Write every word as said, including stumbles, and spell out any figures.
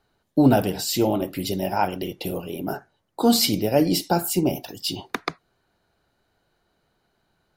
Una versione più generale del teorema considera gli spazi metrici.